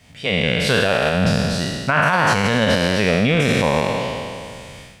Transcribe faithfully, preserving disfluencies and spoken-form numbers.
骗色的城市。那它的前身呢是这个 Musical